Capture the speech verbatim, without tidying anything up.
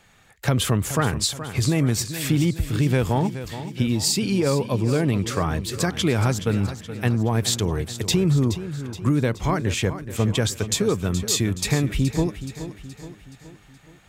comes from France. His name is Philippe Riveron. He is C E O of Learning Tribes. It's actually a husband and wife story, a team who grew their partnership from just the two of them to ten people.